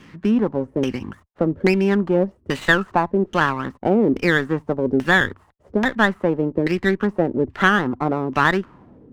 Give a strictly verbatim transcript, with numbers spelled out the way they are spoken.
beatable savings, from premium gifts to show-stopping flowers and irresistible desserts. Start by saving thirty-three percent with Prime on all body